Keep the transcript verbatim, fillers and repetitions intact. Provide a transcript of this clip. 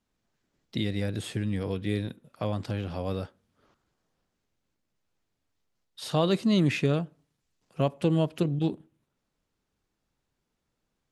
Diğer yerde sürünüyor. O diğer avantajlı havada. Sağdaki neymiş ya? Raptor Raptor bu.